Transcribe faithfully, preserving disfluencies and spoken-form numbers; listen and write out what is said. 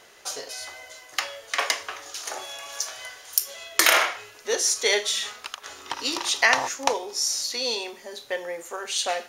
this. This stitch, each actual seam has been reversed side